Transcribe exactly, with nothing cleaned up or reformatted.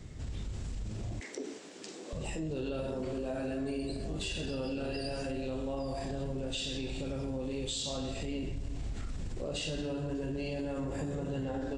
الحمد لله رب العالمين، وأشهد أن لا إله إلا الله وحده لا شريك له ولي الصالحين، وأشهد أن نبينا محمدا عبده